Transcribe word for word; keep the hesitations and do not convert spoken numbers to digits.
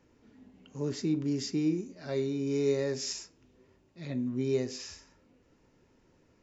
O C B C I E A S and V S